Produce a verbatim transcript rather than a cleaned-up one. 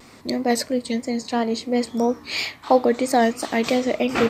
Best creations installation, best move, Hogwarts Science ideas and